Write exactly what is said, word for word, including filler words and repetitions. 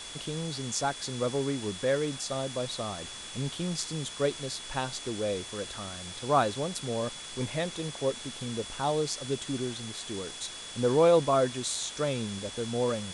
Kings in Saxon revelry were buried side by side, and Kingston's greatness passed away for a time, to rise once more when Hampton Court became the palace of the Tudors and the Stuarts, and the royal barges strained at their moorings